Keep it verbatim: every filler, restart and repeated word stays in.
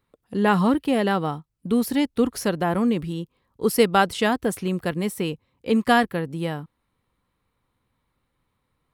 لاہور کے علاوہ دوسرے ترک سرداروں نے بھی اسے بادشاہ تسلیم کرنے سے انکار کر دیا ۔